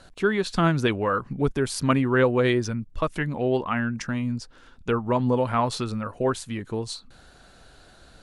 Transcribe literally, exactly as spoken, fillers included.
Curious times they were, with their smutty railways and puffing old iron trains, their rum little houses and their horse vehicles.